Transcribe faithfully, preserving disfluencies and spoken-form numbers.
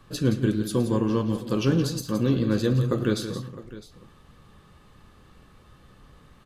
перед лицом вооруженного вторжения со стороны иноземных агрессоров.